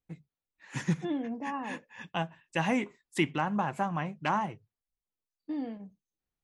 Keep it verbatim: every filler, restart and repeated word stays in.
อืมได้อ่ะจะให้สิบล้านบาทสร้างไหมได้อืม